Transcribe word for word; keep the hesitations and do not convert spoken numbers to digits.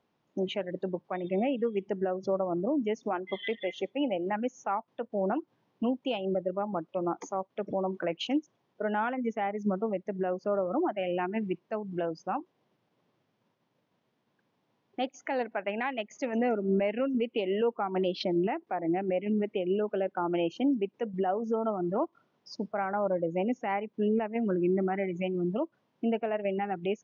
Screenshot எடுத்து book பண்ணிக்கோங்க. இது வித் பிளவுஸோட வந்துடும். Just one fifty plus shipping. இது எல்லாமே சாஃப்ட் பூனம், நூற்றி ஐம்பது ரூபாய் மட்டும்தான். Soft Poonam collections. ஒரு நாலஞ்சு சாரீஸ் மட்டும் வித் பிளவுஸோட வரும். அது எல்லாமே வித்தவுட் பிளவுஸ் தான். நெக்ஸ்ட் கலர் பார்த்தீங்கன்னா நெக்ஸ்ட் வந்து ஒரு மெரூன் வித் எல்லோ காம்பினேஷன்ல பாருங்க. Maroon with yellow colour combination with பிளவுஸோட வந்துடும். சூப்பரான ஒரு டிசைன். சாரீ ஃபுல்லாவே உங்களுக்கு இந்த மாதிரி டிசைன் வந்துடும். இந்த கலர் வேணா அப்படியே